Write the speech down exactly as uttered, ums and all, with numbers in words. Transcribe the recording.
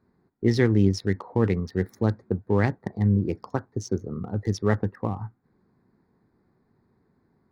Isserlis's recordings reflect the breadth and the eclecticism of his repertoire.